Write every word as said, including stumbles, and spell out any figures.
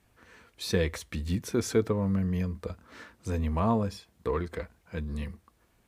Вся экспедиция с этого момента занималась только одним